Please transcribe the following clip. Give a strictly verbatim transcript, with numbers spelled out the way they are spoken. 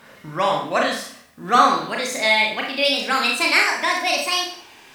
Wrong. What is wrong? What is uh what you're doing is wrong. It's so now God's word is saying